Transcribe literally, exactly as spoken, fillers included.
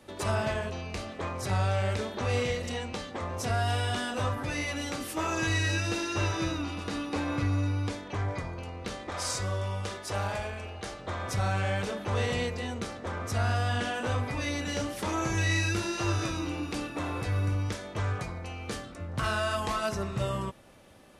Tired, tired of waiting, tired of waiting for you. So tired, tired of waiting, tired of waiting for you. I was alone.